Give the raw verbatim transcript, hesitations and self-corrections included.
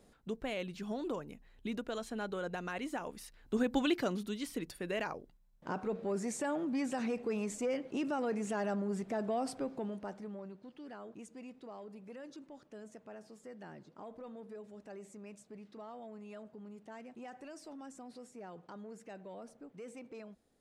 do P L de Rondônia, lido pela senadora Damares Alves, do Republicanos do Distrito Federal. A proposição visa reconhecer e valorizar a música gospel como um patrimônio cultural e espiritual de grande importância para a sociedade. Ao promover o fortalecimento espiritual, a união comunitária e a transformação social, a música gospel desempenha um